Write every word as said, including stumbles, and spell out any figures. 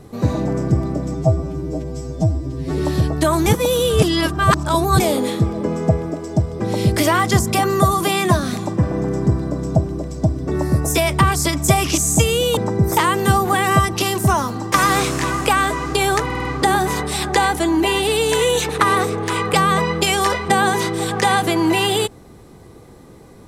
Don't leave me if I don't want it, 'cause I just kept moving on. Said I should take a seat, I know where I came from. I got new love, loving me. I got new love, loving me.